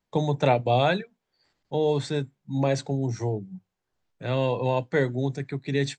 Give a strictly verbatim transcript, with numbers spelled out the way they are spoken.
como trabalho ou você mais como um jogo? É uma é uma pergunta que eu queria te